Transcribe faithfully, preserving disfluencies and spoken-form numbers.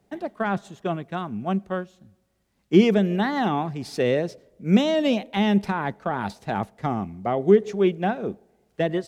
Antichrist is going to come, one person. Even now, he says, many antichrists have come, by which we know that it's